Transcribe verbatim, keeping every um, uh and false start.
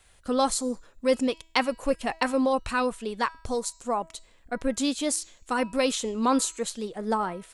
Colossal, rhythmic, ever quicker, ever more powerfully that pulse throbbed, a prodigious vibration monstrously alive.